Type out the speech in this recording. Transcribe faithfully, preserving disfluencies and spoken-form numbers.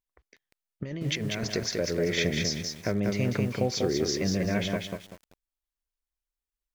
Many gymnastics federations have maintained compulsories in their national